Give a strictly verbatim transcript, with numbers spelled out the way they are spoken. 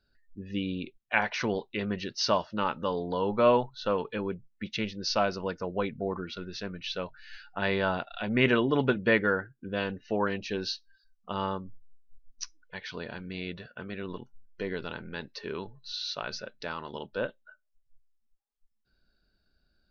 the actual image itself, not the logo. So it would be changing the size of like the white borders of this image. So I uh, I made it a little bit bigger than four inches. Um, actually, I made I made it a little bigger than I meant to. Size that down a little bit.